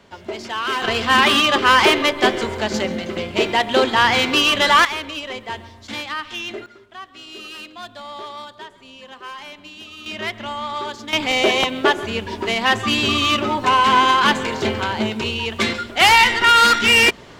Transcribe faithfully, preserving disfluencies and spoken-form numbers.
בשערי העיר האמת עצוב כשמן והידד לו לאמיר לאמיר הידד שני אחים רבים אודות אסיר האמיר את ראש שניהם מסיר והסיר הוא האסיר של האמיר אזרחי